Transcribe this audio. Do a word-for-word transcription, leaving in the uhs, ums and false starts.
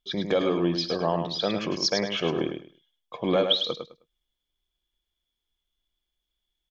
galleries around the central sanctuary collapsed at